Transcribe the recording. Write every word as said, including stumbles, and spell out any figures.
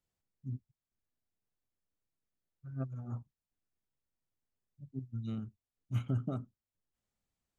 Ha. Hmm.